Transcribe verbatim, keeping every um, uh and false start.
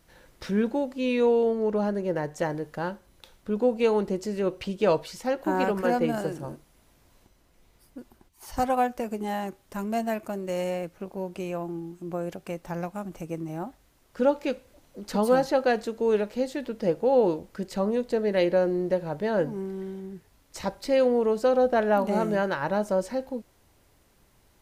불고기용으로 하는 게 낫지 않을까? 불고기용은 대체적으로 비계 없이 아, 살코기로만 돼 있어서. 그러면 사러 갈 때 그냥 당면 할 건데 불고기용 뭐 이렇게 달라고 하면 되겠네요. 그렇게 그쵸? 정하셔가지고 이렇게 해줘도 되고, 그 정육점이나 이런 데 가면 음, 잡채용으로 썰어 달라고 네. 하면 알아서 살코기